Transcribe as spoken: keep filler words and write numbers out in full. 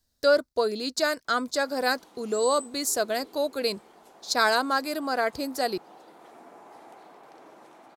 तर पयलींच्यान आमच्या घरांत उलोवप बी सगळें कोंकणीन, शाळा मागीर मराठींत जाली.